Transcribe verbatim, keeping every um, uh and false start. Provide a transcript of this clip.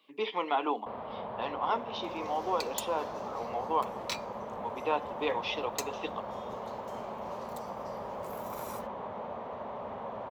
بيحمل معلومة، لأنه أهم إشي في موضوع الإرشاد أو موضوع مبيدات البيع والشراء وكذا الثقة.